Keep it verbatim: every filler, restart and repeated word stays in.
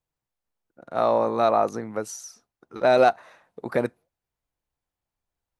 اه والله العظيم. بس لا لا. وكانت